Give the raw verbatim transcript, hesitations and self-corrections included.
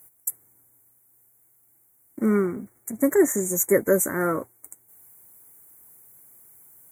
Hmm, I think I should just get this out.